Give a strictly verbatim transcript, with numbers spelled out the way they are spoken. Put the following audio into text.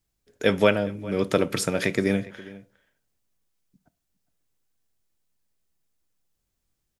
Es buena, me gustan los personajes que tiene.